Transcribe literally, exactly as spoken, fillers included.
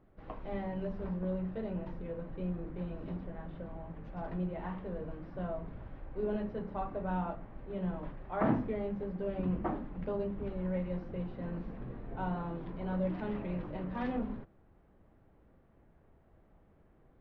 And this was really fitting this year, the theme being international uh, media activism. So we wanted to talk about, you know, our experiences doing, building community radio stations um, in other countries, and kind of